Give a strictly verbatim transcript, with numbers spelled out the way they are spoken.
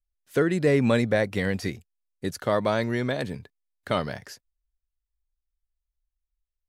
thirty day money-back guarantee. It's car buying reimagined. CarMax.